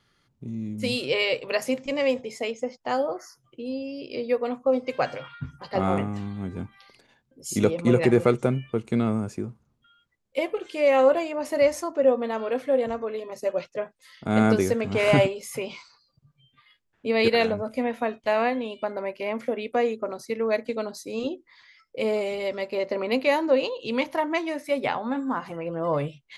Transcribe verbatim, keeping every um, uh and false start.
Y... Sí, eh, Brasil tiene veintiséis estados y eh, yo conozco veinticuatro hasta el momento. Ah, ya. ¿Y los, Sí, es y muy los que te grande. faltan? ¿Por qué no has ido? Es porque ahora iba a hacer eso, pero me enamoró Florianópolis y me secuestró. Ah, te... Entonces me quedé ahí, sí. Iba a Qué ir a los bacán. dos que me faltaban y cuando me quedé en Floripa y conocí el lugar que conocí, eh, me quedé, terminé quedando ahí y mes tras mes yo decía, ya, un mes más y me, me voy.